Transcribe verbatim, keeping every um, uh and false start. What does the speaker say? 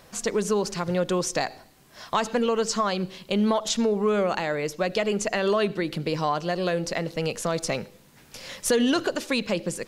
fantastic resource to have on your doorstep. I spend a lot of time in much more rural areas where getting to a library can be hard, let alone to anything exciting. So look at the free papers that